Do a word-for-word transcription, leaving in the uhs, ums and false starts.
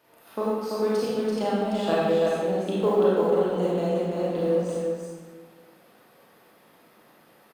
Folks were taking down their shutters, and people were opening their many windows.